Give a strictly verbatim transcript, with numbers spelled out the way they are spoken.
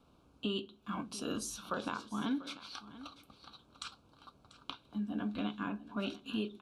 eight ounces for that one. And then I'm going to add zero point eight